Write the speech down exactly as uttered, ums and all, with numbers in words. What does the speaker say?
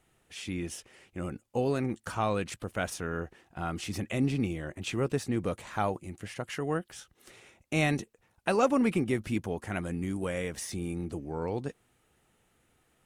She's, you know, an Olin College professor. Um, she's an engineer, and she wrote this new book, How Infrastructure Works. And I love when we can give people kind of a new way of seeing the world.